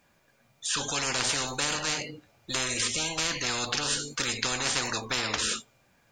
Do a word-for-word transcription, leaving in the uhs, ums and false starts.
Su coloración verde le distingue de otros tritones europeos.